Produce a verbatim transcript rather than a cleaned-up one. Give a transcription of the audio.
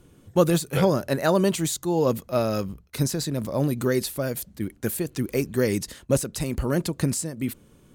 Well, there's but, hold on an elementary school of of consisting of only grades five through the fifth through eighth grades must obtain parental consent before